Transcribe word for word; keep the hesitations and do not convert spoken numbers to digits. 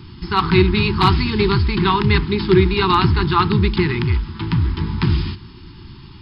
खेलवी गाजी university ground में अपनी सुरीली आवाज का जादू बिखेरेंगे।